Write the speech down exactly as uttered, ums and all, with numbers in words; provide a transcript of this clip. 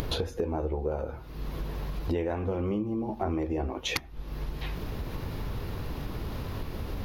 es de madrugada, llegando al mínimo a medianoche.